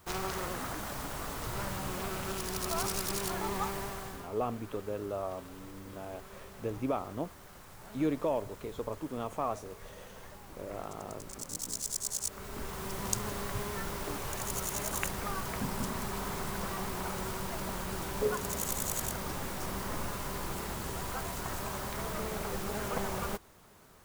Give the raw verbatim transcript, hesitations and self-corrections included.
all'ambito del, del divano. Io ricordo che soprattutto nella fase eh,